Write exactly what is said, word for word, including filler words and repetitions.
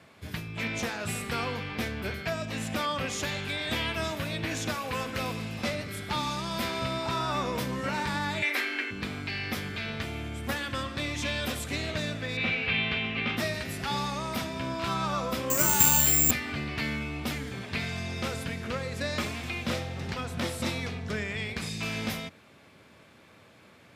You just know the earth is gonna shake it and the wind is gonna blow. It's alright. This premonition is killing me. It's alright. Must be crazy. Must be seeing things.